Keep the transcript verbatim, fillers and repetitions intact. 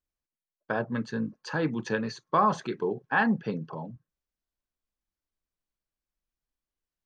badminton, table tennis, basketball, and ping pong.